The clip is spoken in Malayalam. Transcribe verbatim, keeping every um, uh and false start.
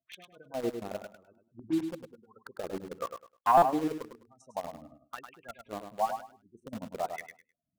രക്ഷാപരമായ കാരണങ്ങളാൽ വിദേശ ബന്ധങ്ങൾക്ക് തടയുന്നത് ആഗോള പ്രതിഭാസമാണെന്ന് ഐക്യരാഷ്ട്ര വാണിജ്യ വികസന മന്ത്രാലയം